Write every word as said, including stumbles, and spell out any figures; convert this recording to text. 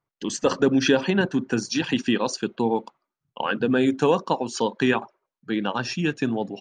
تستخدم شاحنة التسجيح في رصف الطرق عندما يتوقع الصقيع بين عشية وضحى.